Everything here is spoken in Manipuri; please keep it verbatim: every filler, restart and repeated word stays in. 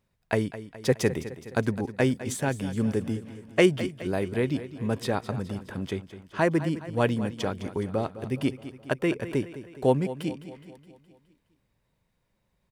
ꯑꯩ ꯆꯠꯆꯗꯦ, ꯑꯗꯨꯕꯨ ꯑꯩ ꯏꯁꯥꯒꯤ ꯌꯨꯝꯗꯗꯤ ꯑꯩꯒꯤ ꯂꯥꯏꯕ꯭ꯔꯦꯔꯤ ꯃꯆꯥ ꯑꯃꯗꯤ ꯊꯝꯖꯩ꯫ ꯍꯥꯏꯕꯗꯤ ꯋꯥꯔꯤ ꯃꯆꯥꯒꯤ ꯑꯣꯏꯕ ꯑꯗꯒꯤ ꯑꯇꯩ ꯑꯇꯩ ꯀꯣꯃꯤꯛꯀꯤ